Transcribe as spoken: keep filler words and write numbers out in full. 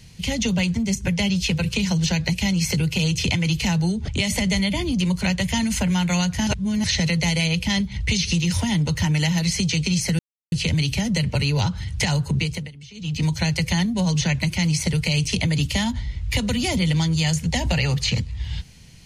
کە جو بایدن دەستبەرداری کێبڕکەی هەڵبژاردنەکانی سەرۆکایەتی ئەمریکا بوو، یاسادانەرانی دیموکراتەکان و فەرمانڕەوەکان بوون شەرەدارایەکان پێشگیری خۆیان بۆ کامێلا هەرسی جێگری سەرۆکی ئەمریکا دەربڕیوە تاوەکو بێتە بەربژێری دیموکراتەکان بۆ هەڵبژاردنەکانی سەرۆکایەتی ئەمریکا کە بڕیارە لە مانگی یازدەدا بەڕێوە بچێت.